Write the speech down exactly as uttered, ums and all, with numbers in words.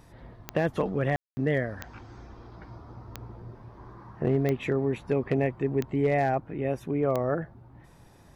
That's what would happen there. Let me make sure we're still connected with the app. Yes, we are.